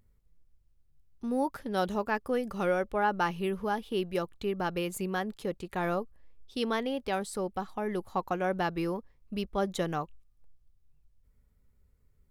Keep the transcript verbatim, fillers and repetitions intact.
মুখ নঢকাকৈ ঘৰৰ পৰা বাহিৰ হোৱা সেই ব্যক্তিৰ বাবে যিমান ক্ষতিকাৰক, সিমানেই তেওঁৰ চৌপাশৰ লোকসকলৰ বাবেও বিপজ্জনক।